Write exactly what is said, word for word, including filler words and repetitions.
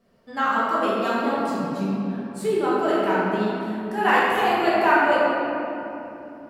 然后阁袂枵枵上上，喙暖阁会干甜，阁来体会感觉。